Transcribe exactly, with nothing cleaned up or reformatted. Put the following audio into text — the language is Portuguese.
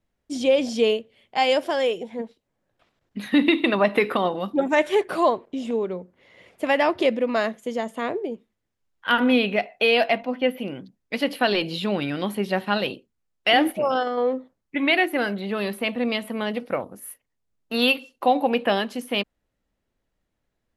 G G. Aí eu falei, Não vai ter como. não vai ter como, juro. Você vai dar o quê pro Marco? Você já sabe? Amiga, eu, é porque assim, eu já te falei de junho, não sei se já falei. É assim, Não. primeira semana de junho sempre é minha semana de provas. E concomitante sempre.